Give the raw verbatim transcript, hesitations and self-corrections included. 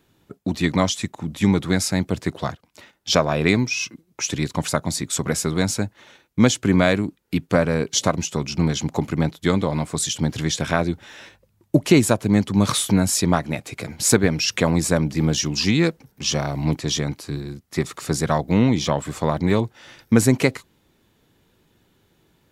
o diagnóstico de uma doença em particular. Já lá iremos, gostaria de conversar consigo sobre essa doença, mas primeiro, e para estarmos todos no mesmo comprimento de onda, ou não fosse isto uma entrevista à rádio, o que é exatamente uma ressonância magnética? Sabemos que é um exame de imagiologia, já muita gente teve que fazer algum e já ouviu falar nele, mas em que é que